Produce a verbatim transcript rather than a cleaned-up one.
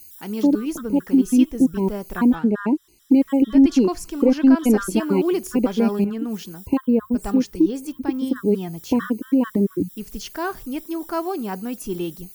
а между избами колесит избитая тропа. Да тычковским мужикам совсем и улицы, пожалуй, не нужно, потому что ездить по ней не на чем. И в Тычках нет ни у кого ни одной телеги.